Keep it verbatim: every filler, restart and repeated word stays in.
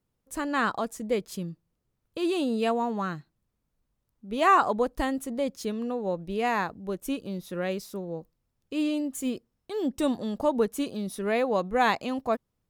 Tana ɔte dɛkyim. Iyi nyɛ nwanwa. Bea a ɔbotan te dɛkyim no wɔ bea a boti nsurae so wɔ. Iyi nti ntum nkɔ boti nsurae wɔ bere a nkɔ